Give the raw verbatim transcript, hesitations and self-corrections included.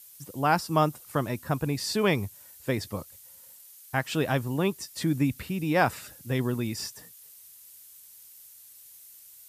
last month from a company suing Facebook. Actually, I've linked to the P D F they released